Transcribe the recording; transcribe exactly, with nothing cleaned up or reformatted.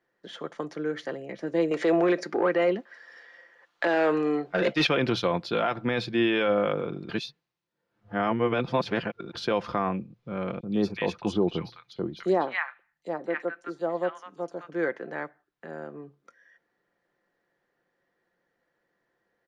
een soort van teleurstelling is. Dat weet ik niet, vind ik moeilijk te beoordelen. Um, ja, het is wel interessant. Uh, eigenlijk mensen die... Uh, ja, maar we van weg zelf gaan uh, neerzetten als consultant. Zoiets. Ja, ja dat, dat is wel wat, wat er gebeurt. En daar... Um,